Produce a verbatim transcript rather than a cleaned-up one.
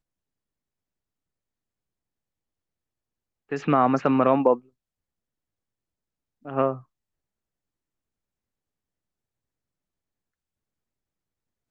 تسمع مثلا مروان بابلو؟ اه.